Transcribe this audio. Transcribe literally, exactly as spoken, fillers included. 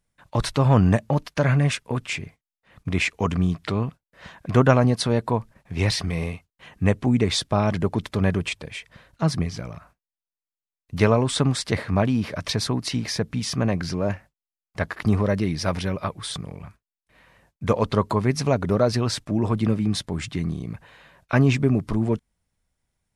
Od toho neodtrhneš oči. Když odmítl, dodala něco jako věř mi, nepůjdeš spát, dokud to nedočteš, a zmizela. Dělalo se mu z těch malých a třesoucích se písmenek zle, tak knihu raději zavřel a usnul. Do Otrokovic vlak dorazil s půlhodinovým zpožděním, aniž by mu průvod